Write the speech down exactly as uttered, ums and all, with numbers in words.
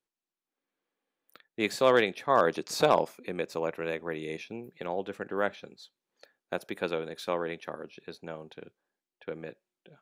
The accelerating charge itself emits electromagnetic radiation in all different directions. That's because an accelerating charge is known to, to emit